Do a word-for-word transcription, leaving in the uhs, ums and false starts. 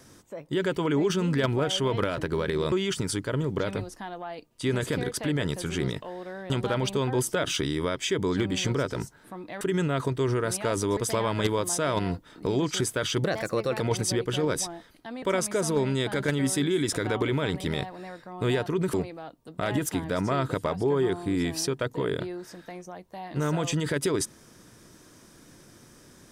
«Я готовлю ужин для младшего брата», — говорил он. Яичницу и кормил брата. Тина Хендрикс, племянница Джимми. Потому что он был старше и вообще был любящим братом. В временах он тоже рассказывал. По словам моего отца, он лучший старший брат, какого только можно себе пожелать. Порассказывал мне, как они веселились, когда были маленькими. Но я трудных о детских домах, о побоях и все такое. Нам очень не хотелось.